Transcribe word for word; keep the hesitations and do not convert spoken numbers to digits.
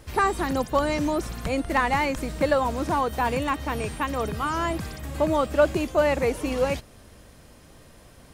Casa no podemos entrar a decir que lo vamos a botar en la caneca normal, como otro tipo de residuo de